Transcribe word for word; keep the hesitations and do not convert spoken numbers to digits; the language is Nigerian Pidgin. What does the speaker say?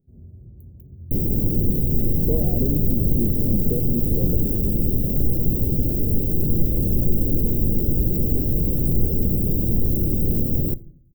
Four arrange six books on top each other.